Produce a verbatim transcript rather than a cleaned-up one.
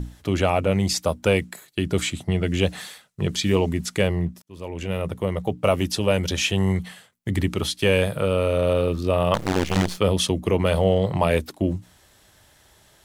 to žádaný statek, chtějí to všichni, takže mně přijde logické mít to založené na takovém jako pravicovém řešení, kdy prostě e, za uložení svého soukromého majetku